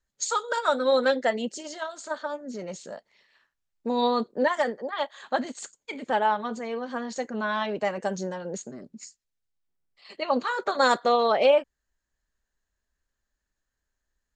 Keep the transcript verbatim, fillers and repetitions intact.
そんなのの、なんか日常茶飯事です。もう、なんか、な私疲れてたら、まず英語話したくないみたいな感じになるんですね。でもパートナーとえ